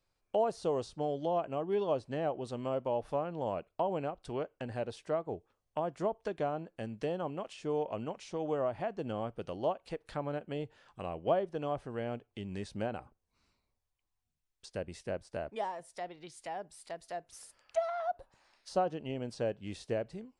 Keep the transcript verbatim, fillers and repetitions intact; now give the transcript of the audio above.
I saw a small light and I realised now it was a mobile phone light. I went up to it and had a struggle. I dropped the gun and then I'm not sure, I'm not sure where I had the knife, but the light kept coming at me and I waved the knife around in this manner. Stabby, stab, stab. Yeah, stabby, stab, stab, stab, stab. Sergeant Newman said, "You stabbed him?"